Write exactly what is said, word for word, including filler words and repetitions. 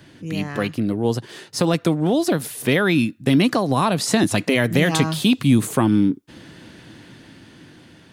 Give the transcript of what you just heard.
be yeah. breaking the rules. So like the rules are very, they make a lot of sense. Like they are there yeah. to keep you from